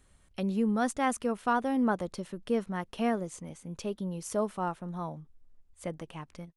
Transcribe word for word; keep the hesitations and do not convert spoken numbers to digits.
And you must ask your father and mother to forgive my carelessness in taking you so far from home," said the captain.